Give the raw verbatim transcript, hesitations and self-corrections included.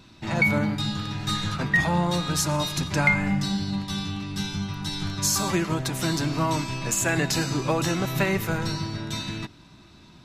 Heaven, and Paul resolved to die. So he wrote to friends in Rome, a senator who owed him a favor.